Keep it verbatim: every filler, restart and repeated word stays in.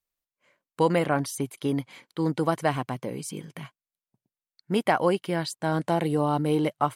Pomeranssitkin tuntuvat vähäpätöisiltä. Mitä oikeastaan tarjoaa meille Af